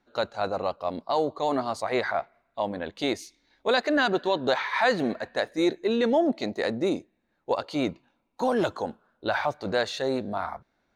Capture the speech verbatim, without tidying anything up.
هذا الرقم أو كونها صحيحة أو من الكيس، ولكنها بتوضح حجم التأثير اللي ممكن تأديه. وأكيد كلكم لاحظتوا ده الشيء مع